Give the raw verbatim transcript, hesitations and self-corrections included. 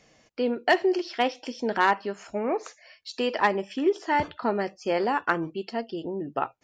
Dem öffentlich-rechtlichen Radio France steht eine Vielzahl kommerzieller Anbieter gegenüber.